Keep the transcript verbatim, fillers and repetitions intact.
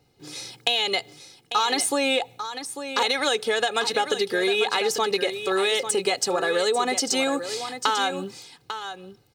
And, and honestly, honestly, I didn't really care that much about really the degree. I just wanted degree. to get through it to get to what I really wanted to do. Really wanted to um, do. Um,